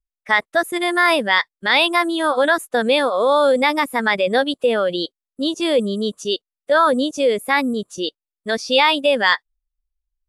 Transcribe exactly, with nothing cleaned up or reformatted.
カットする前は、前髪を下ろすと目を覆う長さまで伸びており、にじゅうににち、同にじゅうさんにちの試合では、